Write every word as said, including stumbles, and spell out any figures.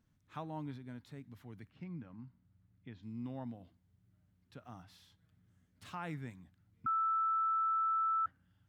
How long is it going to take before the kingdom is normal to us? Tithing,